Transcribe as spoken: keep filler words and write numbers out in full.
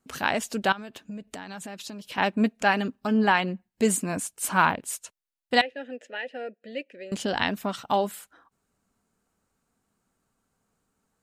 Preis du damit mit deiner Selbstständigkeit, mit deinem Online-Business zahlst. Vielleicht noch ein zweiter Blickwinkel einfach auf